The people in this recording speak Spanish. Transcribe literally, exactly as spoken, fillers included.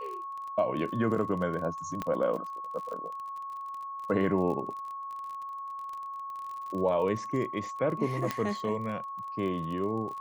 Wow, yo, yo creo que me dejaste sin palabras con esta pregunta. Pero, wow, es que estar con una persona que yo